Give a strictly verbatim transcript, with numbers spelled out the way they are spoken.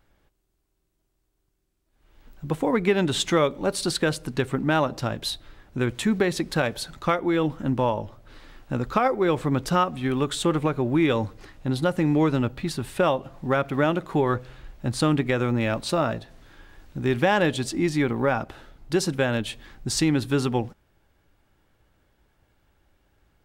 Before we get into stroke, let's discuss the different mallet types. There are two basic types, cartwheel and ball. Now the cartwheel from a top view looks sort of like a wheel and is nothing more than a piece of felt wrapped around a core and sewn together on the outside. The advantage, it's easier to wrap. Disadvantage, the seam is visible